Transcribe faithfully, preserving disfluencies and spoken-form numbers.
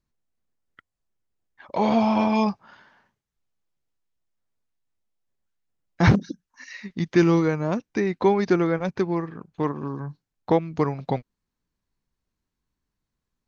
¡Oh! Y te lo ganaste. ¿Cómo? Y te lo ganaste por, por, ¿cómo? Por un